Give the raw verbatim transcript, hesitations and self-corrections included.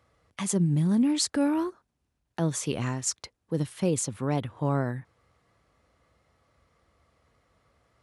As a milliner's girl? Elsie asked, with a face of red horror.